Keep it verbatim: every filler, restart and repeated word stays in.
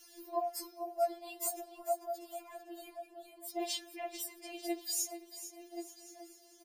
Special representative services.